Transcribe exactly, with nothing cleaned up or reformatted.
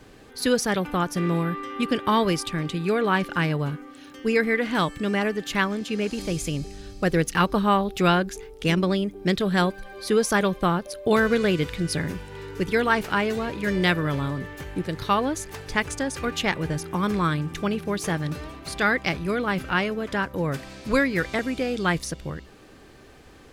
suicidal thoughts, and more, you can always turn to Your Life Iowa. We are here to help no matter the challenge you may be facing, whether it's alcohol, drugs, gambling, mental health, suicidal thoughts, or a related concern. With Your Life Iowa, you're never alone. You can call us, text us, or chat with us online twenty-four seven. Start at your life iowa dot org. We're your everyday life support.